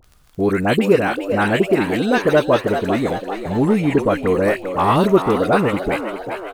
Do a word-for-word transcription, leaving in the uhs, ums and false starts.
ஒரு நடிகரா நான் நடிக்கிற எல்லா கதாபாத்திரத்திலையும் முழு ஈடுபாட்டோட ஆர்வத்தோட தான் நடிப்பேன்.